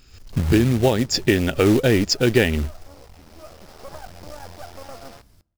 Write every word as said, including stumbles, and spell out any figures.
Bin white in oh eight again.